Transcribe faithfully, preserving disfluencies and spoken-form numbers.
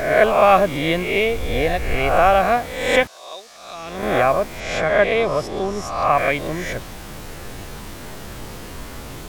कल्पाः दीयन्ते येन क्रेतारः यावत् शकटे वस्तूनि स्थापयितुं शक्नुते।